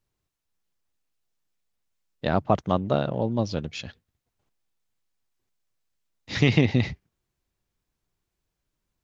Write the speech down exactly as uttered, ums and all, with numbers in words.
Ya apartmanda olmaz öyle bir şey.